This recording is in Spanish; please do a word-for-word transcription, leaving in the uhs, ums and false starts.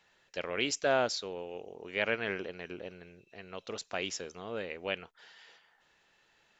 terroristas o guerra en el, en el, en, en otros países, ¿no? De, bueno,